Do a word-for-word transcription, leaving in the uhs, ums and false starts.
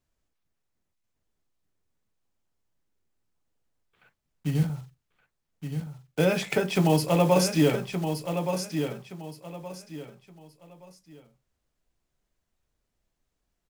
Ja, ja. Ich Ketchum aus Alabastia. Ketchum aus Alabastia. Ketchum aus Alabastia. Ketchum aus Alabastia.